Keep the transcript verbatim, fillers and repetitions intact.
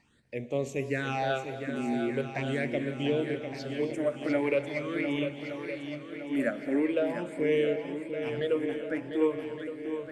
Entonces ya, Entonces ya mi mentalidad cambió, me pasé mucho más colaborativo y, mira, por un lado fue al menos un aspecto